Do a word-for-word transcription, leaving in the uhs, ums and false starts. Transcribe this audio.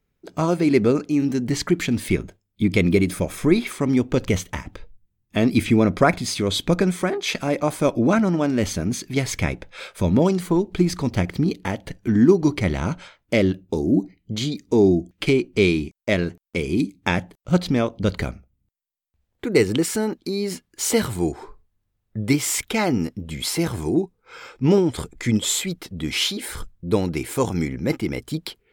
are available in the description field. You can get it for free from your podcast app. And if you want to practice your spoken French, I offer one-on-one lessons via Skype. For more info, please contact me at logokala, L O G O K A L A, at hotmail dot com. Today's lesson is cerveau. Des scans du cerveau montrent qu'une suite de chiffres dans des formules mathématiques